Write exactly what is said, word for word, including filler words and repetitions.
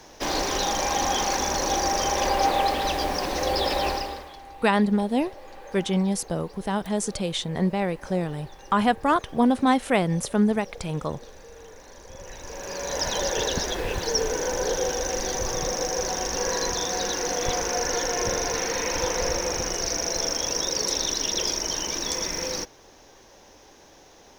Grandmother, Virginia spoke without hesitation and very clearly, I have brought one of my friends from the rectangle.